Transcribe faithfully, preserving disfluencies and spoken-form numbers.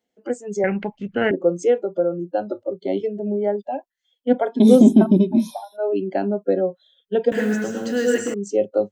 presenciar un poquito del concierto, pero ni tanto porque hay gente muy alta y aparte todos están brincando, brincando, pero lo que me gustó mucho de ese concierto